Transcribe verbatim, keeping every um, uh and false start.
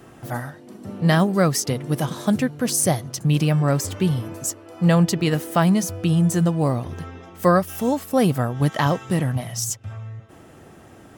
now roasted with one hundred percent medium roast beans, known to be the finest beans in the world, for a full flavor without bitterness.